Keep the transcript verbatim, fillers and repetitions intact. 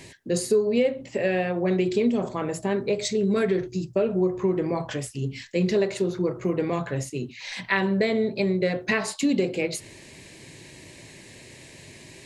The Soviets, uh, when they came to Afghanistan, actually murdered people who were pro-democracy, the intellectuals who were pro-democracy. And then in the past two decades,